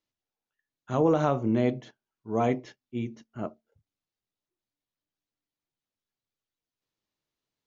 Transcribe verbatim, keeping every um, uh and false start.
I will have Ned write it up.